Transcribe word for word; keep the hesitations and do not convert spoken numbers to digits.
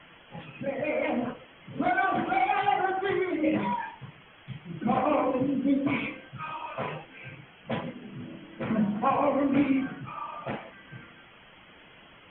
Follow me.